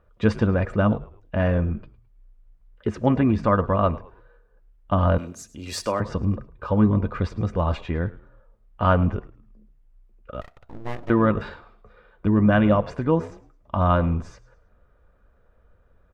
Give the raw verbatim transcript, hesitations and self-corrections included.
just to the next level. Um, it's one thing you start a brand and you start something coming on to Christmas last year, and uh, there were there were many obstacles, and